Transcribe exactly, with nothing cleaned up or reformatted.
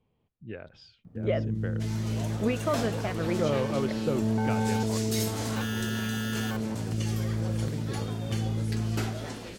Yes. Yes. yes. Embarrassing. We called it Tamarichi. Oh, I was so goddamn hungry.